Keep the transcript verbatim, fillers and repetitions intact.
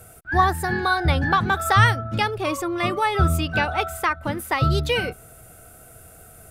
哇什麼寧默默上，今期送你威露士九 X 殺菌洗衣珠。